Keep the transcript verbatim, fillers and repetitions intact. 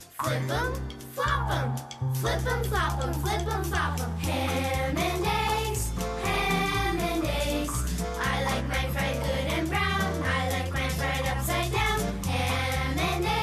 Flip 'em, flop 'em, flip 'em, flop 'em, flip 'em, flop 'em. Ham and eggs, ham and eggs. I like mine fried good and brown. I like mine fried upside down. Ham and eggs.